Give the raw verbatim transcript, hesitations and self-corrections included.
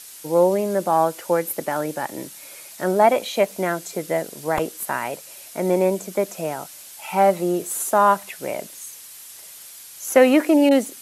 rolling the ball towards the belly button. And let it shift now to the right side and then into the tail. Heavy, soft ribs. So you can use